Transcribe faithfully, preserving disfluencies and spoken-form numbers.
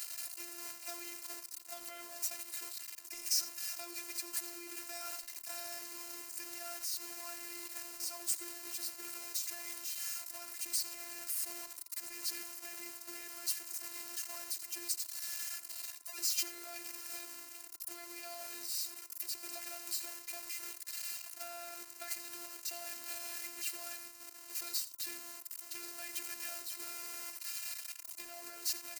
How are you? I'm very well, thank you, Chris. Decent. Uh, we're going to be talking a wee bit about uh, your vineyards, your winery, and Zalzburg, which is a bit of a strange wine producing area for compared to maybe where most people think English wine is produced. It's true, like, um, where we are is it's a bit like an undiscovered country. Uh, back in the dawn of time, uh, English wine, the first two, two of the major vineyards were in our relative neck